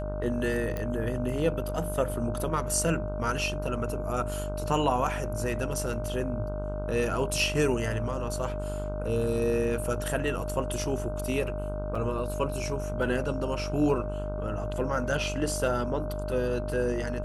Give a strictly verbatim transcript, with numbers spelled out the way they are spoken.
ان ان ان هي بتأثر في المجتمع بالسلب. معلش انت لما تبقى تطلع واحد زي ده مثلا ترند، آه، او تشهره يعني بمعنى صح، فتخلي الاطفال تشوفه كتير، ولما الاطفال تشوف بني ادم ده مشهور، الاطفال ما عندهاش لسه منطق ت... ت... يعني